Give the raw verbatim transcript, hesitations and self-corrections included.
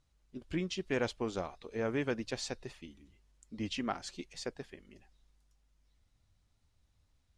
Il principe era sposato e aveva diciassette figli, dieci maschi e sette femmine.